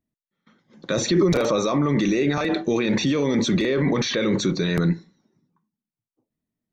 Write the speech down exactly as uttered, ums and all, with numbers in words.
Das gibt unserer Versammlung Gelegenheit, Orientierungen zu geben und Stellung zu nehmen.